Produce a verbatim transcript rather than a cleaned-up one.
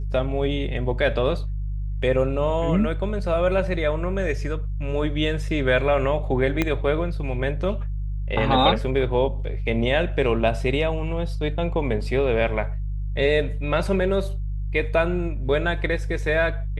está muy en boca de todos, pero no, no Ujú. he comenzado a ver la serie, aún no me decido muy bien si verla o no. Jugué el videojuego en su momento, eh, me Ajá. parece un videojuego eh, genial, pero la serie aún no estoy tan convencido de verla. Eh, más o menos, ¿qué tan buena crees que sea?